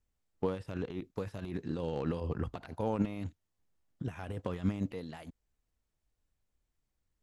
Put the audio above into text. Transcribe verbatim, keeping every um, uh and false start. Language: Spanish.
Puede salir, puede salir lo- lo- los patacones, las arepas, obviamente, la